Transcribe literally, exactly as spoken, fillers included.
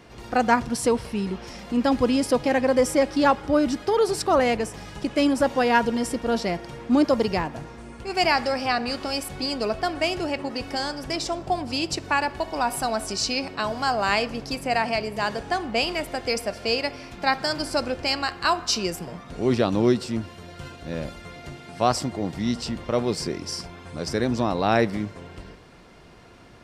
para dar para o seu filho. Então, por isso, eu quero agradecer aqui o apoio de todos os colegas que têm nos apoiado nesse projeto. Muito obrigada. E o vereador Reamilton Espíndola, também do Republicanos, deixou um convite para a população assistir a uma live que será realizada também nesta terça-feira, tratando sobre o tema autismo. Hoje à noite, é, faço um convite para vocês. Nós teremos uma live